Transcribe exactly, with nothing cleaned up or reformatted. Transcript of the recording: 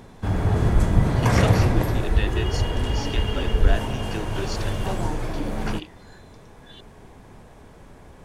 Subsequently attended school skipped by Bradley Gilchrist and Paul Key.